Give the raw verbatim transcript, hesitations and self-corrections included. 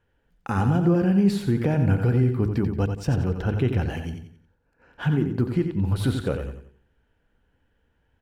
आमाद्वारा नै स्वीकार नगरिएको त्यो बच्चा लोथर्केका लागि हामी दुखित महसुस गर्यौं।